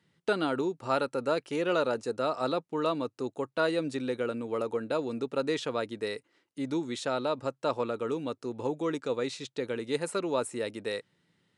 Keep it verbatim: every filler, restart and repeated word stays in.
ಕುಟ್ಟನಾಡು ಭಾರತದ ಕೇರಳ ರಾಜ್ಯದ ಅಲಪ್ಪುಳ ಮತ್ತು ಕೊಟ್ಟಾಯಂ ಜಿಲ್ಲೆಗಳನ್ನು ಒಳಗೊಂಡ ಒಂದು ಪ್ರದೇಶವಾಗಿದೆ, ಇದು ವಿಶಾಲ ಭತ್ತ ಹೊಲಗಳು ಮತ್ತು ಭೌಗೋಳಿಕ ವೈಶಿಷ್ಟ್ಯಗಳಿಗೆ ಹೆಸರುವಾಸಿಯಾಗಿದೆ.